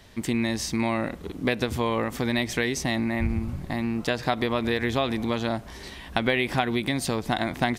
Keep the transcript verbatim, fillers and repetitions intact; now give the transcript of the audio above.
Fitness more better for, for the next race, and, and, and just happy about the result. It was a, a very hard weekend, so th thanks